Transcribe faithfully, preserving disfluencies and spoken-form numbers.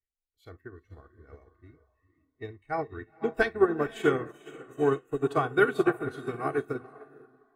Cemetery, which Martin L L P, in Calgary. Luke, thank you very much uh, for, for the time. There's a difference, is there not? If the